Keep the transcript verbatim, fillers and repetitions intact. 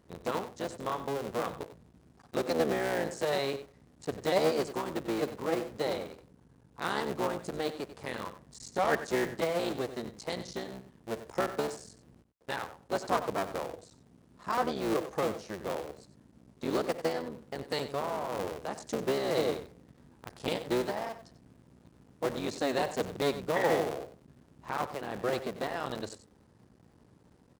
Don't just mumble and grumble. Look in the mirror and say, today is going to be a great day. I'm going to make it count. Start your day with intention, with purpose. Now, let's talk about goals. How do you approach your goals? Do you look at them and think, oh, that's too big. I can't do that? Or do you say, that's a big goal. How can I break it down into